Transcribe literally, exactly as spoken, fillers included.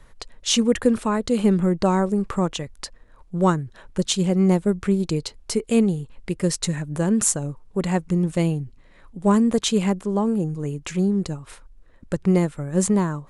she would confide to him her darling project, one that she had never breathed to any, because to have done so would have been vain, one that she had longingly dreamed of, but never, as now,